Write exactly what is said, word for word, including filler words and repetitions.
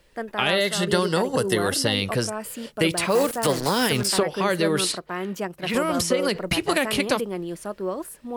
I actually don't know what they were saying because they towed the line so hard. They were, you know what I'm saying? Like, people got kicked off.